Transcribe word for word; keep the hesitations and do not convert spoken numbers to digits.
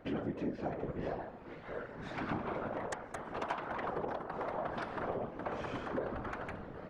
every two seconds.